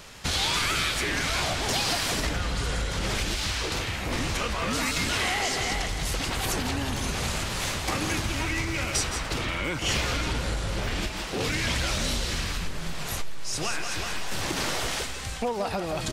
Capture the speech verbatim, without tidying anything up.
والله حلوة.